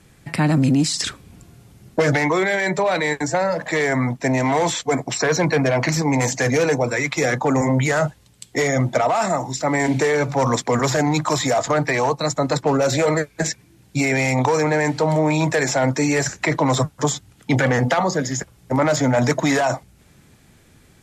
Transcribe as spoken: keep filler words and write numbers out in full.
Cara, ministro. Pues vengo de un evento, Vanessa, que um, teníamos, bueno, ustedes entenderán que el Ministerio de la Igualdad y Equidad de Colombia eh, trabaja justamente por los pueblos étnicos y afro, entre otras tantas poblaciones, y vengo de un evento muy interesante, y es que con nosotros implementamos el Sistema Nacional de Cuidado.